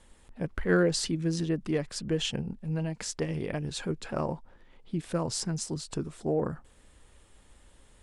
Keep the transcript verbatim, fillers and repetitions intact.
At Paris, he visited the exhibition, and the next day at his hotel, he fell senseless to the floor.